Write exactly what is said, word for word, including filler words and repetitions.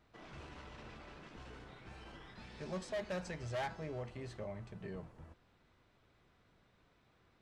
It looks like that's exactly what he's going to do.